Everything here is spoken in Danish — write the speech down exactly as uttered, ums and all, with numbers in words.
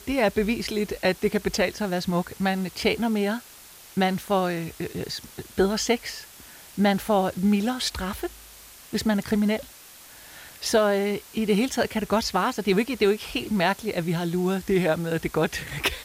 Det er bevisligt, at det kan betale sig at være smuk. Man tjener mere, man får øh, øh, bedre sex, man får mildere straffe, hvis man er kriminel. Så øh, i det hele taget kan det godt svare sig. Det er jo ikke, det er jo ikke helt mærkeligt, at vi har luret det her med, at det godt